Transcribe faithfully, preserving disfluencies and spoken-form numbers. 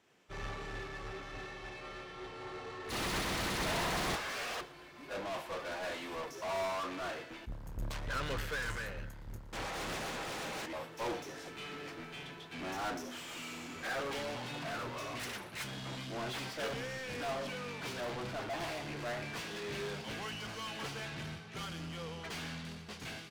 That motherfucker had you up all night. I'm a fair man. A focus. Man, I just... Adderall? Adderall. Once you say, you know, you know what's coming behind me, right? Yeah. Where you going with that gun in your